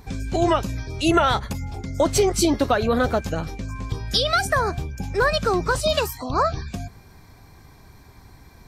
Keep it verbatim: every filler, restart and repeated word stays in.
おま、今、おちんちんとか言わなかった？言いました。何かおかしいですか？